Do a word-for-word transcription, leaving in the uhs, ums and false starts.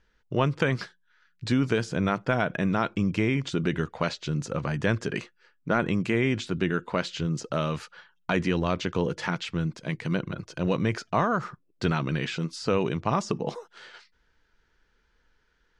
one thing, do this and not that, and not engage the bigger questions of identity, not engage the bigger questions of ideological attachment and commitment. And what makes our denomination so impossible